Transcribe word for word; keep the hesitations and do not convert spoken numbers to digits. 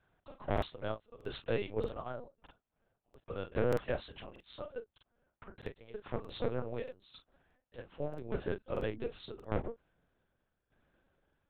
Across the mouth of this bay was an island, with but a narrow passage on each side, protecting it from the southern winds, and forming with it a magnificent harbor.